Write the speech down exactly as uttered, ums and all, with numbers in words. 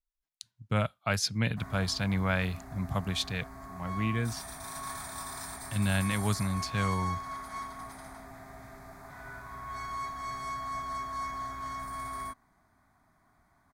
but I submitted the post anyway and published it for my readers. And then it wasn't until